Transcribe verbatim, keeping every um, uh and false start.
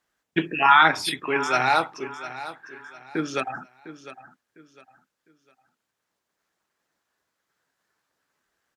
De plástico, exato, exato, exato, exato, exato, exato.